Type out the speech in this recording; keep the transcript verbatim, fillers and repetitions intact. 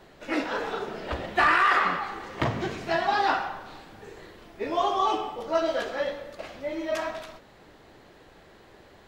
Dad! Stella mana? Eh, mau mau. Bukan ada. Eh, ini dia.